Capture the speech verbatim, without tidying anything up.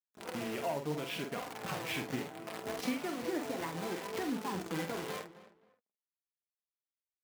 以澳洲的视角看世界，时政热线栏目正在行动。